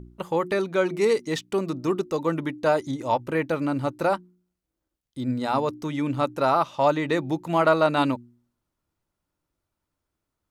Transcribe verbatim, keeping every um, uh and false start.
ಹೋಟೆಲ್ಗಳ್ಗೆ ಎಷ್ಟೊಂದ್ ದುಡ್ಡ್ ತಗೊಂಡ್ಬಿಟ್ಟ ಈ ಆಪ್ರೇಟರ್ ನನ್ ಹತ್ರ! ಇನ್ಯಾವತ್ತೂ ಇವ್ನ್ ಹತ್ರ ಹಾಲಿಡೇ ಬುಕ್ ಮಾಡಲ್ಲ ನಾನು.